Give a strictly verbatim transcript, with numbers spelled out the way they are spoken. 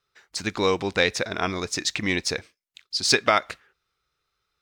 to the global data and analytics community. So sit back,